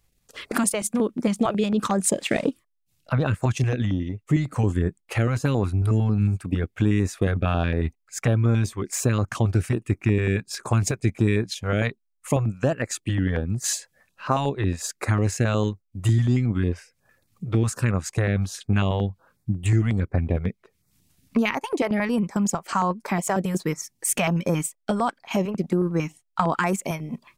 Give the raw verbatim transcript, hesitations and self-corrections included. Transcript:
because there's no there's not been any concerts, right? I mean, unfortunately, pre-COVID, Carousell was known to be a place whereby scammers would sell counterfeit tickets, concert tickets, right? From that experience, how is Carousell dealing with those kind of scams now during a pandemic? Yeah, I think generally in terms of how Carousell deals with scam is a lot having to do with our eyes and